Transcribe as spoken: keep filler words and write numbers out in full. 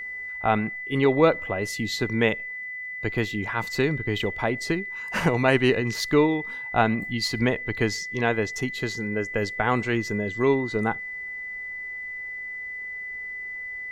Um, in your workplace, you submit because you have to and because you're paid to, or maybe in school, um, you submit because, you know, there's teachers and there's, there's boundaries and there's rules and that.